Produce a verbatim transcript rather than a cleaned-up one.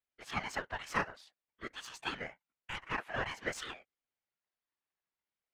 Especiales autorizados. Notisistema. Edgar Flores Maciel.